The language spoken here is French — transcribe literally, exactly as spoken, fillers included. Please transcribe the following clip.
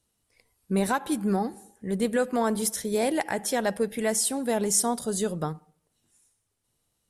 Mais rapidement, le développement industriel attire la population vers les centres urbains.